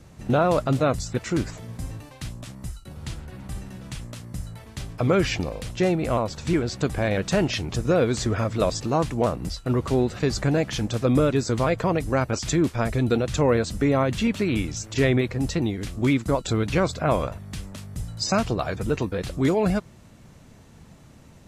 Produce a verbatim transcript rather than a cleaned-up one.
Now, and that's the truth. Emotional. Jamie asked viewers to pay attention to those who have lost loved ones, and recalled his connection to the murders of iconic rappers Tupac and the Notorious B I G Please, Jamie continued, we've got to adjust our satellite a little bit, we all have